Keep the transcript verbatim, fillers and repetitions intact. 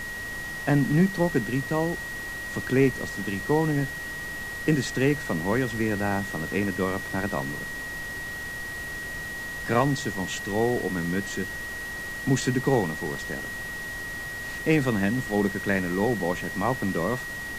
En nu trok het drietal, verkleed als de drie koningen, in de streek van Hoyerswerda van het ene dorp naar het andere. Kransen van stro om hun mutsen moesten de kronen voorstellen. Een van hen, vrolijke kleine Lobosch uit Maukendorf,